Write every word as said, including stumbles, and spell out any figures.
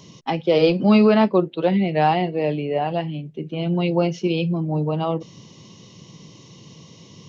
Aquí hay muy buena cultura general, en realidad la gente tiene muy buen civismo, muy buena